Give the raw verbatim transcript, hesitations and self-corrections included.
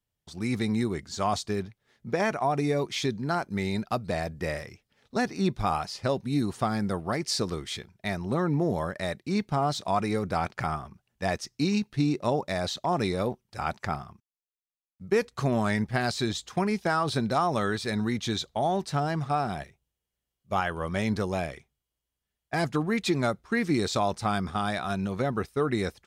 leaving you exhausted? Bad audio should not mean a bad day. Let E P O S help you find the right solution and learn more at E P O S audio dot com. That's E P O S audio dot com. Bitcoin passes twenty thousand dollars and reaches all-time high. By Romain Delay. After reaching a previous all-time high on November thirtieth,